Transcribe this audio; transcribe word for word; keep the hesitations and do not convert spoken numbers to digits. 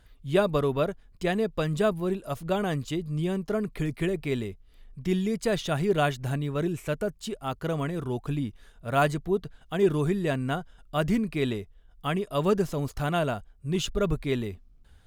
याबरोबर त्याने पंजाबवरील अफगाणांचे नियंत्रण खिळखिळे केले, दिल्लीच्या शाही राजधानीवरील सततची आक्रमणे रोखली, राजपूत आणि रोहिल्ल्यांना अधीन केले आणि अवध संस्थानाला निष्प्रभ केले.